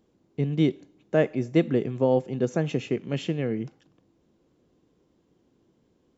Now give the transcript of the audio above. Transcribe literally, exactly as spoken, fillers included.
Indeed, tech is deeply involved in the censorship machinery.